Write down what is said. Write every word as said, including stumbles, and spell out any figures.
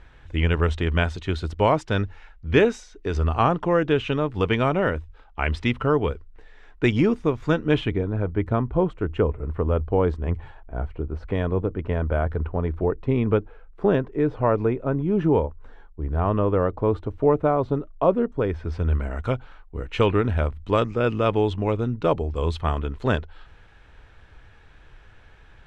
the University of Massachusetts, Boston. This is an encore edition of Living on Earth. I'm Steve Curwood. The youth of Flint, Michigan have become poster children for lead poisoning after the scandal that began back in twenty fourteen, but Flint is hardly unusual. We now know there are close to four thousand other places in America where children have blood lead levels more than double those found in Flint.